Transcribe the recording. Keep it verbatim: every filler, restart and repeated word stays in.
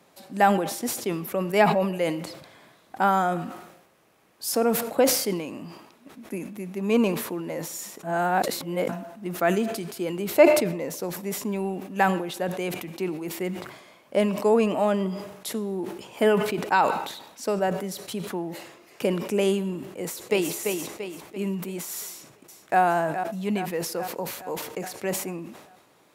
language system from their homeland, um, sort of questioning the, the, the meaningfulness, uh, the validity and the effectiveness of this new language that they have to deal with it, and going on to help it out so that these people can claim a space in this uh, universe of, of, of expressing